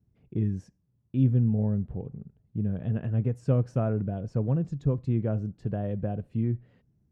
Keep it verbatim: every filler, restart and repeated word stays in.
is even more important, you know, and, and I get so excited about it. So I wanted to talk to you guys today about a few